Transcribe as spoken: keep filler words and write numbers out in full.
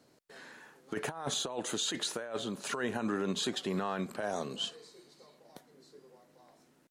The car sold for six thousand three hundred sixty-nine pounds.